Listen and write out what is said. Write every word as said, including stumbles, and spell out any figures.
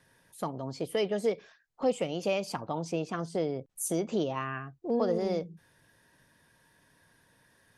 送东西，所以就是会选一些小东西，像是磁铁啊，嗯、或者是